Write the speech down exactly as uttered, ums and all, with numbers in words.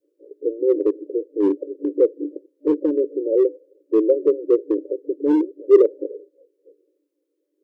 comme membre du Conseil consultatif international de l'Organisation africaine de la santé.